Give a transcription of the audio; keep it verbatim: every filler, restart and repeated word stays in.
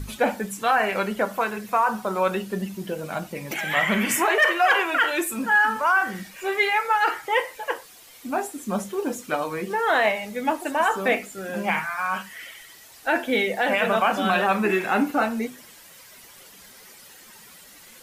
Staffel zwei und ich habe voll den Faden verloren. Ich bin nicht gut darin, Anfänge zu machen. Wie soll ich die Leute begrüßen? Mann! So wie immer. Meistens machst du das, glaube ich. Nein, wir machen es immer abwechselnd. So. Ja. Okay, also hey, aber warte mal, haben wir den Anfang nicht